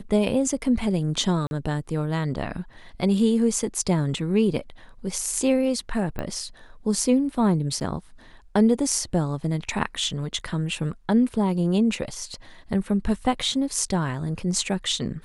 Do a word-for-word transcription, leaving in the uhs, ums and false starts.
There is a compelling charm about the Orlando, and he who sits down to read it with serious purpose will soon find himself under the spell of an attraction which comes from unflagging interest and from perfection of style and construction.